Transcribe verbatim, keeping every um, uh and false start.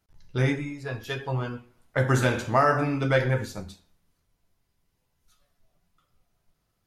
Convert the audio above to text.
Ladies and gentlemen, I present Marvin the Magnificent.